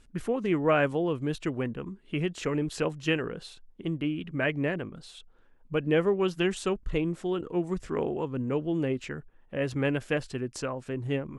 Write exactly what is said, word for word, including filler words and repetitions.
Before the arrival of Mister Wyndham, he had shown himself generous, indeed magnanimous, but never was there so painful an overthrow of a noble nature as manifested itself in him.